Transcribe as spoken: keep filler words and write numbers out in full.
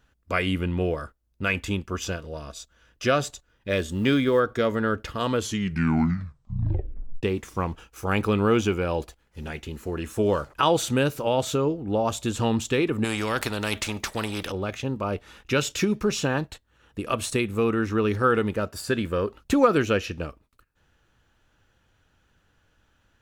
by even more, nineteen percent loss. Just as New York Governor Thomas E. Dewey, date from Franklin Roosevelt in nineteen forty-four. Al Smith also lost his home state of New York in the nineteen twenty-eight election by just two percent. The upstate voters really hurt him. He got the city vote. Two others I should note.